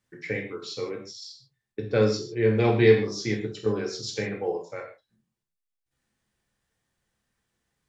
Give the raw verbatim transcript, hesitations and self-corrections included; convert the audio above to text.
your chambers. So it's, it does, and they'll be able to see if it's really a sustainable effect.